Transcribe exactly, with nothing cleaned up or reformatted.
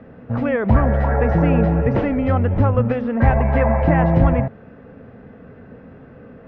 Clear moose, they seen, they see me on the television, had to give them cash twenty.